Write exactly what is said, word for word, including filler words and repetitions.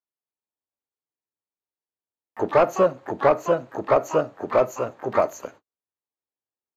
Купаться, купаться, купаться, купаться, купаться.